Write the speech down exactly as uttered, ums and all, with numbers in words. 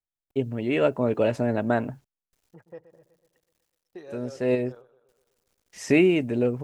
Y como yo iba con el corazón en la mano. Sí, es lo Entonces, típico. sí, te lo